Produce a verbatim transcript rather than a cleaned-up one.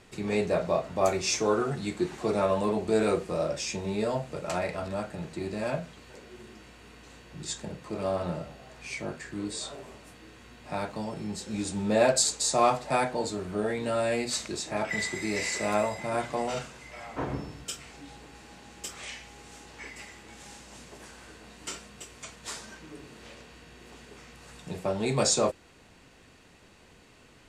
If you made that body shorter, you could put on a little bit of uh, chenille, but I, I'm not going to do that. I'm just going to put on a chartreuse hackle. You can use Metz. Soft hackles are very nice. This happens to be a saddle hackle. And if I leave myself